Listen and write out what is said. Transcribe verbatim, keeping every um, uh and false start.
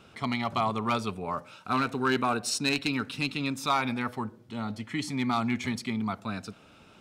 coming up out of the reservoir. I don't have to worry about it snaking or kinking inside and therefore uh, decreasing the amount of nutrients getting to my plants.